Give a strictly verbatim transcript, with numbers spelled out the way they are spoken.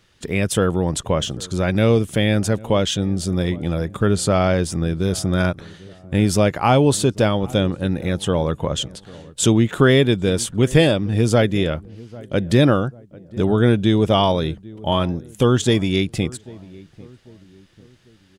to answer everyone's questions, because I know the fans have questions and they, you know, they criticize and they this and that. And he's like, I will sit down with them and answer all their questions. So we created this with him, his idea, a dinner that we're going to do with Ollie on Thursday the eighteenth.